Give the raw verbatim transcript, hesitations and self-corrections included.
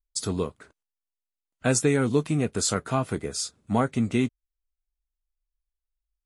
to look. As they are looking at the sarcophagus, Mark engages